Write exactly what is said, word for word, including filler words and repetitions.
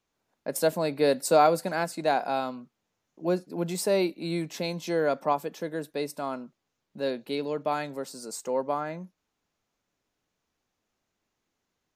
It's definitely good. So I was going to ask you that. Um, was would you say you change your uh, profit triggers based on the Gaylord buying versus a store buying?